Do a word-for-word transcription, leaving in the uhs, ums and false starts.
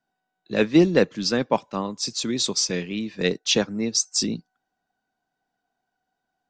La ville la plus importante située sur ses rives est Tchernivtsi.